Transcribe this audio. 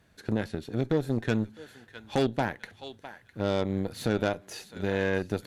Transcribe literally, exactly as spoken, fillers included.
connectors. If a person can hold back um, so that there does